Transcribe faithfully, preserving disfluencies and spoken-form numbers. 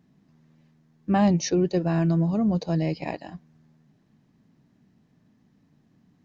من شروط برنامه‌ها رو مطالعه کردم.